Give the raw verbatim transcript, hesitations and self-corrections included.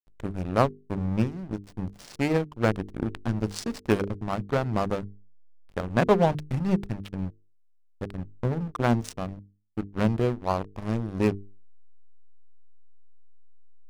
to be loved from me with sincere gratitude, and the sister of my grandmother shall never want any attention that an own grandson could render while I live.